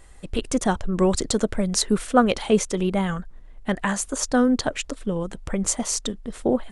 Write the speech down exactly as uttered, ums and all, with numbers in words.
He picked it up and brought it to the prince, who flung it hastily down, and as the stone touched the floor, the princess stood before him.